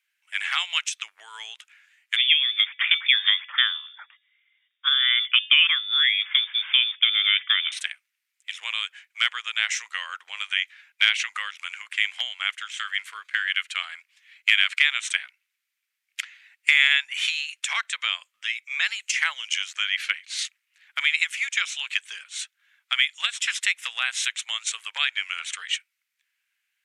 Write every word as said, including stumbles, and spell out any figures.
and how much the world and yours is picture of her and another race of Afghanistan. He's one of the member of the National Guard, one of the National Guardsmen who came home after serving for a period of time in Afghanistan. And he talked about the many challenges that he faced. I mean, if you just look at this, I mean, let's just take the last six months of the Biden administration.